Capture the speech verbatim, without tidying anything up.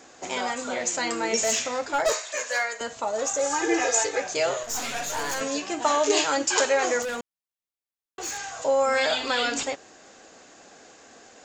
And I'm here signing my Benchwarmer cards. These are the Father's Day ones. They're super cute. Um, you can follow me on Twitter under Real or my website.